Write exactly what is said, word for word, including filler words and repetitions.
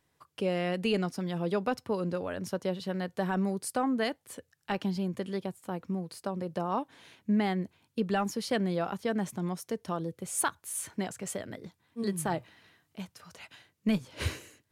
Och eh, det är något som jag har jobbat på under åren. Så att jag känner att det här motståndet är kanske inte ett lika starkt motstånd idag. Men ibland så känner jag att jag nästan måste ta lite sats när jag ska säga nej. Mm. Lite så här, ett, två, tre, nej.